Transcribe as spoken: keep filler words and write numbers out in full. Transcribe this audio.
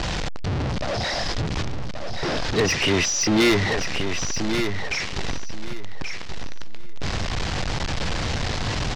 Es que sí, es que sí, es que sí.